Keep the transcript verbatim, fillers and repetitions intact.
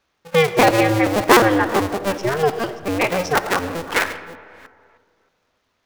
Desde habían debutado en la competición los dos primeros a clasificar.